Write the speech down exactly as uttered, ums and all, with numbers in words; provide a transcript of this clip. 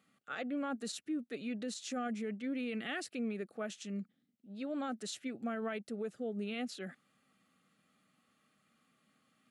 I do not dispute that you discharge your duty in asking me the question. You will not dispute my right to withhold the answer.